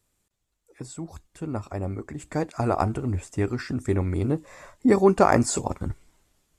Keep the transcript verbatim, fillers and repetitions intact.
Er suchte nach einer Möglichkeit, alle anderen hysterischen Phänomene hierunter einzuordnen.